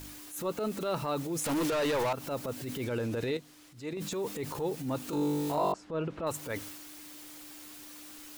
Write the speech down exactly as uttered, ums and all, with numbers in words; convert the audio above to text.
ಸ್ವತಂತ್ರ ಹಾಗೂ ಸಮುದಾಯ ವಾರ್ತಾ ಪತ್ರಿಕೆಗಳೆಂದರೆ ಜೆರಿಚೋ ಎಖೋ ಮತ್ತು ಆಕ್ಸ್ಫರ್ಡ್ ಪ್ರಾಸ್ಪೆಕ್ಟ್.